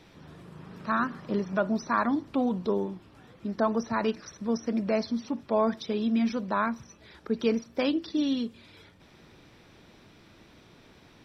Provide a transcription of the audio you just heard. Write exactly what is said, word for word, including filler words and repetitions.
tá? Eles bagunçaram tudo. Então, eu gostaria que você me desse um suporte aí, me ajudasse, porque eles têm que